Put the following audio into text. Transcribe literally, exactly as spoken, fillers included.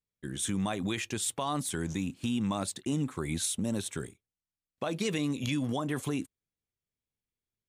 who might wish to sponsor the He Must Increase ministry. By giving, you wonderfully